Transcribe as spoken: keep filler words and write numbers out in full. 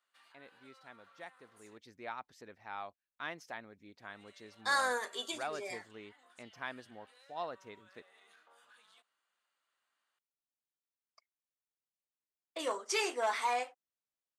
and it views time objectively, which is the opposite of how Einstein would view time, which is more 嗯，一定是这样。 relatively, and time is more qualitative. It- 哎呦，这个还